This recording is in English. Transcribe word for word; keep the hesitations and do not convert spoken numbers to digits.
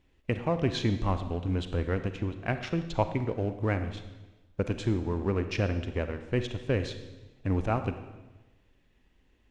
It hardly seemed possible to Miss Baker that she was actually talking to old Grannis, that the two were really chatting together, face to face, and without the